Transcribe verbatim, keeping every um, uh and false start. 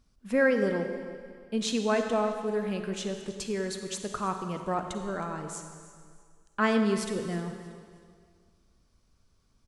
Very little, and she wiped off with her handkerchief the tears which the coughing had brought to her eyes. I am used to it now.